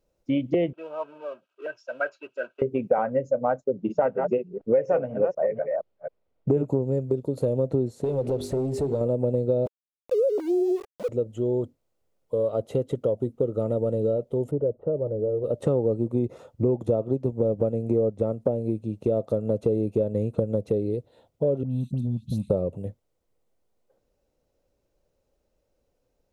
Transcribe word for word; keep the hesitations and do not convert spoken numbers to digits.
चीज़ें जो हम यह समझ के चलते कि गाने समाज को दिशा देंगे, वैसा नहीं हो पाएगा। बिल्कुल, मैं बिल्कुल सहमत हूँ इससे। मतलब सही से गाना बनेगा, मतलब जो अ, अच्छे-अच्छे टॉपिक पर गाना बनेगा तो फिर अच्छा बनेगा, अच्छा होगा, क्योंकि लोग जागरूक ब बनेंगे और जान पाएँगे कि क्या करना चाहिए, क्या नहीं करना चाहिए। और ये तो बहुत सही कहा आपने।